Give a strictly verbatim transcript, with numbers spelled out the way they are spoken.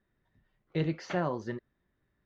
It excels in